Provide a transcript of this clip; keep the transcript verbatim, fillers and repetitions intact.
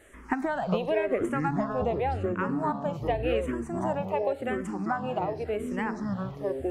한편 리브라 백서가 발표되면 암호화폐 시장이 상승세를 탈 것이라는 전망이 나오기도 했으나